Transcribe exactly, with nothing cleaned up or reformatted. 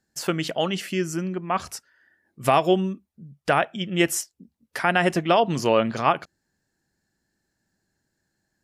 Das für mich auch nicht viel Sinn gemacht, warum da ihm jetzt keiner hätte glauben sollen. Gerade